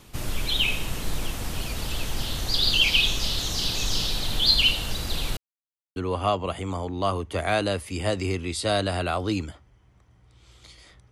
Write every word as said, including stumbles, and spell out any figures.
عبد الوهاب رحمه الله تعالى في هذه الرسالة العظيمة.